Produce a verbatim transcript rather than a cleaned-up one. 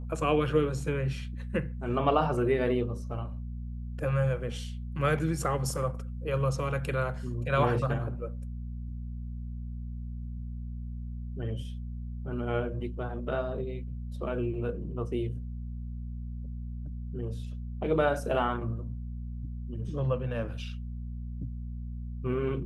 صعبة شوية بس ماشي. انما اللحظة دي غريبة الصراحة. تمام يا باشا، ما دي صعبة السؤال أكتر. يلا سؤالك كده. مم، كده واحد ماشي واحد يا لحد عم. دلوقتي. ماشي. انا اديك واحد بقى ايه سؤال لطيف. ماشي، حاجة بقى أسئلة عامة. ماشي. يلا بينا يا باشا. مم،